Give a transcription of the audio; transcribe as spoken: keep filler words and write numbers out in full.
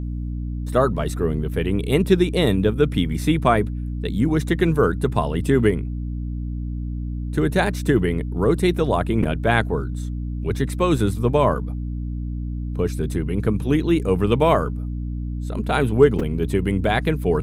Start by screwing the fitting into the end of the P V C pipe that you wish to convert to poly tubing. To attach tubing, rotate the locking nut backwards, which exposes the barb. Push the tubing completely over the barb, sometimes wiggling the tubing back and forth